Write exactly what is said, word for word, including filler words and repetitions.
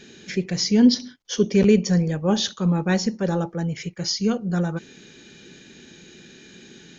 Les classificacions s'utilitzen llavors com a base per a la planificació de la variació.